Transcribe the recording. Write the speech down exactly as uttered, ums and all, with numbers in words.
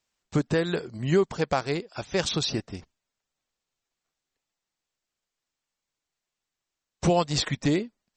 peut-elle mieux préparer à faire société? Pour en discuter,